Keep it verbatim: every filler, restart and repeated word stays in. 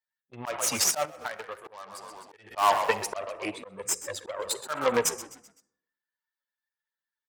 We might see some kind of reforms that involve things like age limits as well as term limits.